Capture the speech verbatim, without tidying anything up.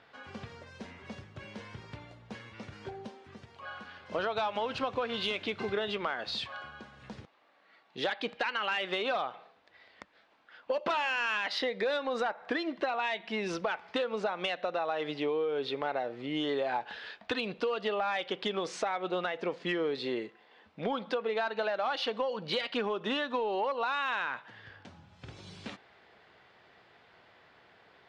Vamos jogar uma última corridinha aqui com o grande Márcio. Já que tá na live aí, ó. Opa! Chegamos a trinta likes, batemos a meta da live de hoje, maravilha! Trintou de like aqui no sábado Nitro Field. Muito obrigado, galera. Ó, chegou o Jack Rodrigo, olá!